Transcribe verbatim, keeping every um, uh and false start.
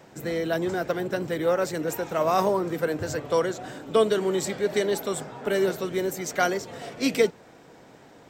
Desde el año inmediatamente anterior haciendo este trabajo en diferentes sectores donde el municipio tiene estos predios, estos bienes fiscales y que